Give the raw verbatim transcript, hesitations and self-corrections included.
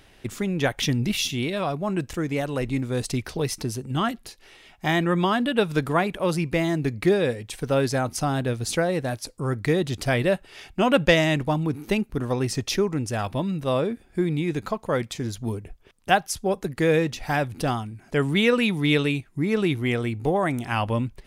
At Fringe Action this year, I wandered through the Adelaide University cloisters at night and reminded of the great Aussie band The Gurge. For those outside of Australia, that's Regurgitator. Not a band one would think would release a children's album, though who knew the Cockroaches would? That's what The Gurge have done. The really, really, really, really boring album